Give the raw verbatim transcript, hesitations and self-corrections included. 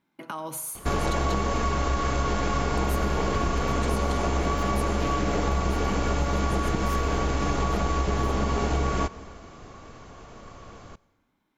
else is